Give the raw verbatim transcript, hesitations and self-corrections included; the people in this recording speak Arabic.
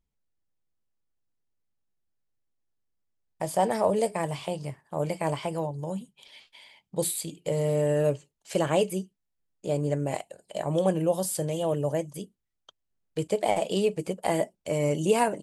بس انا هقول لك على حاجه هقول لك على حاجه والله. بصي، آه في العادي، يعني لما عموما اللغه الصينيه واللغات دي بتبقى ايه بتبقى آه ليها